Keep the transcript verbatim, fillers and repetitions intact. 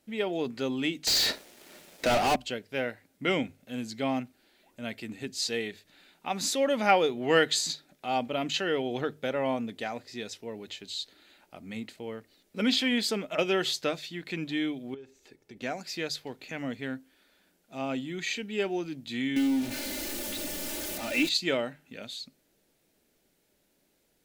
be able to delete that object there. Boom, and it's gone, and I can hit save. Um, sort of how it works, uh, but I'm sure it will work better on the Galaxy S four, which it's uh, made for. Let me show you some other stuff you can do with the Galaxy S four camera here. Uh, you should be able to do uh, H D R, yes.